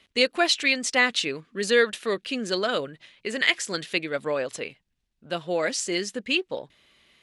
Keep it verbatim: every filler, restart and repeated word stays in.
The equestrian statue, reserved for kings alone, is an excellent figure of royalty. The horse is the people.